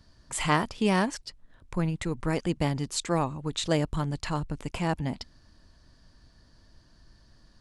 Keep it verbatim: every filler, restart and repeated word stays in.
hat?" he asked, pointing to a brightly banded straw which lay upon the top of the cabinet.